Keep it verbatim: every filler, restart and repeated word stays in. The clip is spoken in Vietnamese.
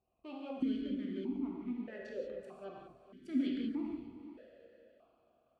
Tuy nhiên với tập đoàn lớn khoảng hai mươi ba triệu sản phẩm, do vậy công tác